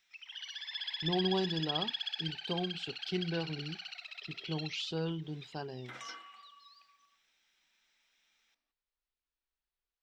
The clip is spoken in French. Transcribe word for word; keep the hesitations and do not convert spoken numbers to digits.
Non loin de là, il tombe sur Kimberly, qui plonge seule d'une falaise.